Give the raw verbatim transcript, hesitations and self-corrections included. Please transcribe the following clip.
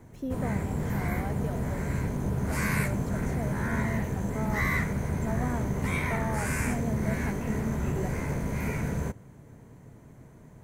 พี่บอกนะคะว่าเดี๋ยวจะชดเชยให้แล้วก็ระหว่างนี้ก็ถ้ายังไม่ทำให้